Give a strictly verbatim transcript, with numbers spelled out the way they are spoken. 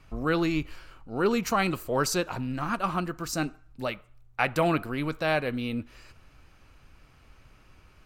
really, really trying to force it. I'm not one hundred percent, like, I don't agree with that. I mean,